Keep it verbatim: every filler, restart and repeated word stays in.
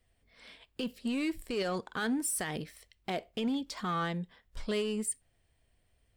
If you feel unsafe at any time, please